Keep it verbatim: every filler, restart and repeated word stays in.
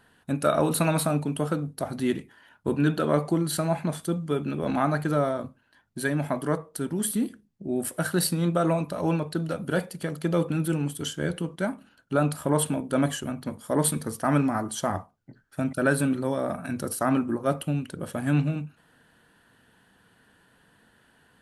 انت اول سنة مثلا كنت واخد تحضيري، وبنبدأ بقى كل سنة احنا في طب بنبقى معانا كده زي محاضرات روسي. وفي اخر السنين بقى لو انت اول ما بتبدأ براكتيكال كده وتنزل المستشفيات وبتاع، لا انت خلاص ما قدامكش بقى، انت خلاص انت هتتعامل مع الشعب. فانت لازم اللي هو انت تتعامل بلغتهم، تبقى فاهمهم.